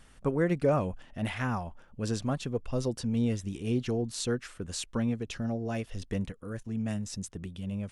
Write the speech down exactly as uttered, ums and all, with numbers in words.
But where to go and how was as much of a puzzle to me as the age-old search for the spring of eternal life has been to earthly men since the beginning of